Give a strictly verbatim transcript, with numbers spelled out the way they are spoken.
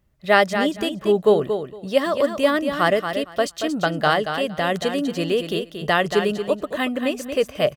राजनीतिक भूगोल यह उद्यान भारत के पश्चिम बंगाल के दार्जिलिंग जिले के दार्जिलिंग उपखंड में स्थित है।